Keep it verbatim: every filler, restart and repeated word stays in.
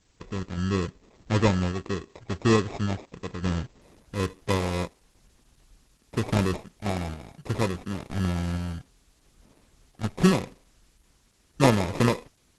お父さんで、まあ、じゃあもう僕、ここ契約しますってことで、えっと、今朝です、あ今朝ですね、あのー、昨日、まあまあ、その、